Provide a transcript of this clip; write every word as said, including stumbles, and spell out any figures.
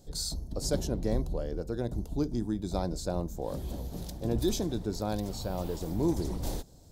a section of gameplay that they're going to completely redesign the sound for. In addition to designing the sound as a movie,